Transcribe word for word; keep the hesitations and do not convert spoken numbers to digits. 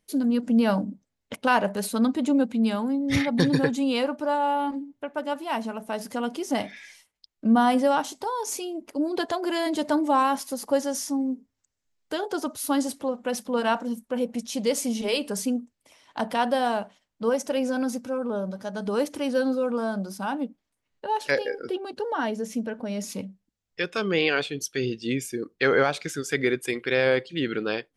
Isso, na minha opinião. É claro, a pessoa não pediu minha opinião e não tá dando meu dinheiro para para pagar a viagem. Ela faz o que ela quiser. Mas eu acho tão assim, o mundo é tão grande, é tão vasto, as coisas são tantas opções para explorar, para repetir desse jeito, assim, a cada dois, três anos ir para Orlando, a cada dois, três anos Orlando, sabe? Eu acho que É, tem, tem muito mais, assim, para conhecer. eu também acho um desperdício. Eu, eu acho que assim, o segredo sempre é o equilíbrio, né?